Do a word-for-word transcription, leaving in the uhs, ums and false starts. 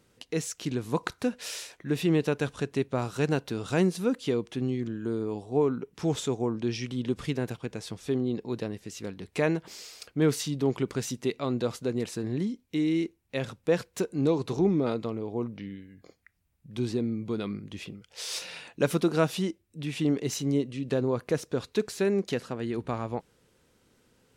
Eskilvogt. Le film est interprété par Renate Reinsve, qui a obtenu le rôle, pour ce rôle de Julie, le prix d'interprétation féminine au dernier festival de Cannes, mais aussi donc le précité Anders Danielsen Lie et Herbert Nordrum dans le rôle du deuxième bonhomme du film. La photographie du film est signée du Danois Kasper Tuxen, qui a travaillé auparavant